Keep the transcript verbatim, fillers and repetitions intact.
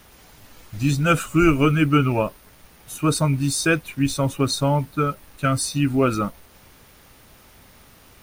dix-neuf rue René Benoit, soixante-dix-sept, huit cent soixante, Quincy-Voisins